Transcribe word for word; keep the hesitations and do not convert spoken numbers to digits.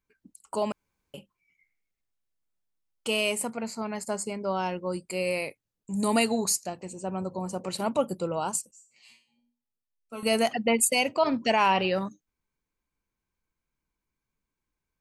come que esa persona está haciendo algo y que no me gusta que estés hablando con esa persona porque tú lo haces. Porque de, de ser contrario,